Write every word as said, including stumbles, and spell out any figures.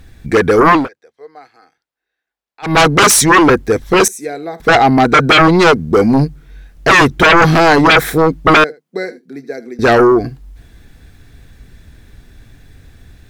geɖewo le teƒe ma hã. Amagbe siwo le teƒe sia la ƒe amadede nye gbemu eye tɔwo hã ya fũu kple kpe glidzaglidzawo.